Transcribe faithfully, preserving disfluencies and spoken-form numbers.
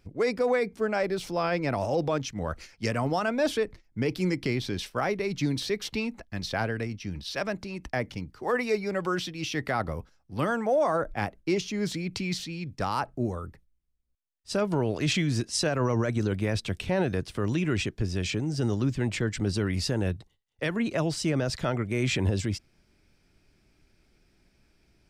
Wake Awake for Night is Flying, and a whole bunch more. You don't want to miss it. Making the Case is Friday, June sixteenth and Saturday, June seventeenth at Concordia University, Chicago. Learn more at issues e t c dot org. Several Issues Etc. regular guests are candidates for leadership positions in the Lutheran Church Missouri Synod. Every L C M S congregation has received